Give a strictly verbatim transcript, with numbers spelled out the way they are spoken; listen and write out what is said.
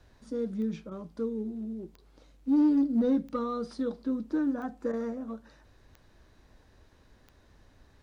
Ces vieux châteaux, il n'est pas sur toute la terre